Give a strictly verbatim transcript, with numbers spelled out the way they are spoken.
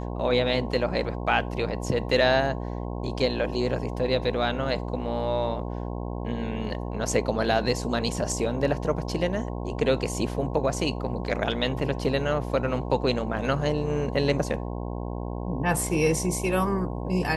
obviamente los héroes patrios, etcétera, y que en los libros de historia peruanos es como, mmm, no sé, como la deshumanización de las tropas chilenas, y creo que sí fue un poco así, como que realmente los chilenos fueron un poco inhumanos en, en la invasión. Así es, hicieron